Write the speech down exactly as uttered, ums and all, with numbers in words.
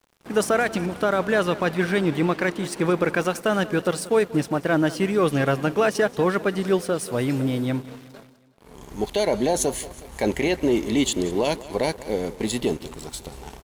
Когда соратник Мухтара Аблязова по движению «Демократический выбор Казахстана» Петр Своев, несмотря на серьезные разногласия, тоже поделился своим мнением. Мухтар Аблязов – конкретный личный враг, враг президента Казахстана.